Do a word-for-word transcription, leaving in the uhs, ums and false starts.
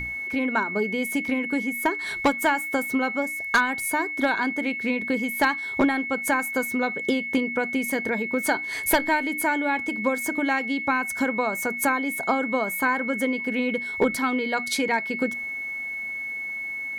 ऋणमा वैदेशिक ऋणको हिस्सा पचास दशमलव आठ सात र आन्तरिक ऋणको हिस्सा उनापचास दशमलव एक तीन प्रतिशत रहेको छ। सरकारले चालू आर्थिक वर्षको लागि पाँच खर्ब सत्तालिस अर्ब सार्वजनिक ऋण उठाउने लक्ष्य राखेको